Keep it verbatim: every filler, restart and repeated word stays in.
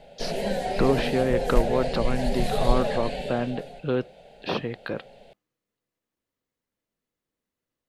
Toshio Egawa joined the hard rock band Earthshaker.